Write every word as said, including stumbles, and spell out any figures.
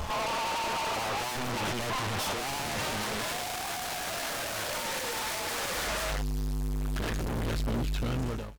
Wenn ich das mal nicht hören wollte.